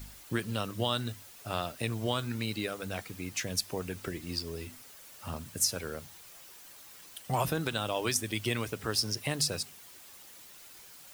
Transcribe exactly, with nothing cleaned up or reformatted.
written on one uh, in one medium, and that could be transported pretty easily, um, et cetera. Often, but not always, they begin with a person's ancestry.